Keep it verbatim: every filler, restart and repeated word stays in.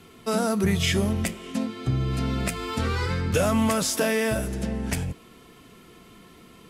Обречен, дома стоят